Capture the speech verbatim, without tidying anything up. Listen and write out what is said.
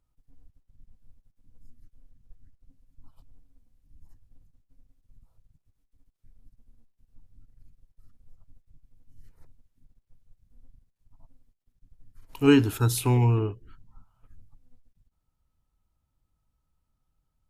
Oui, de façon, euh,